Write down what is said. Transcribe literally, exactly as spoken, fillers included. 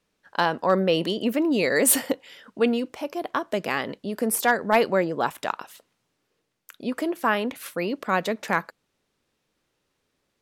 um, or maybe even years, when you pick it up again, you can start right where you left off. You can find free project trackers